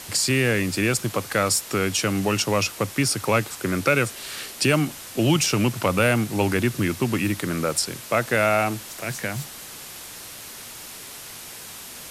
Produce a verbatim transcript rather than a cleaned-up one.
Алексея, интересный подкаст. Чем больше ваших подписок, лайков, комментариев, тем лучше мы попадаем в алгоритмы Ютуба и рекомендации. Пока! Пока!